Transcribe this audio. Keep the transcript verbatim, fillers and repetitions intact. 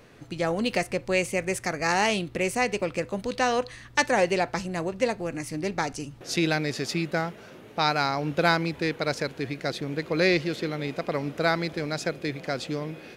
Pilla única es que puede ser descargada e impresa desde cualquier computador a través de la página web de la Gobernación del Valle. Si la necesita para un trámite, para certificación de colegios, si la necesita para un trámite, una certificación